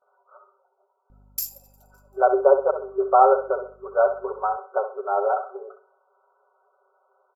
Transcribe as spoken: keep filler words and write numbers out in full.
L'habitatge principal està disposat formant cantonada unida.